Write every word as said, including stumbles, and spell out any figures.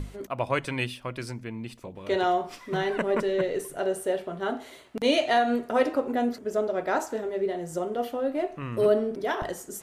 Aber heute nicht. Heute sind wir nicht vorbereitet. Genau. Nein, heute ist alles sehr spontan. Nee, ähm, heute kommt ein ganz besonderer Gast. Wir haben ja wieder eine Sonderfolge. Mhm. Und ja, es ist